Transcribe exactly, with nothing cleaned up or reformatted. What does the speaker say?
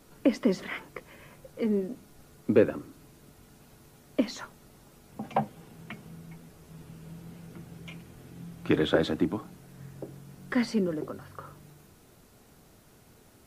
Este es Frank. En... Bedham. Eso. ¿Quieres a ese tipo? Casi no le conozco.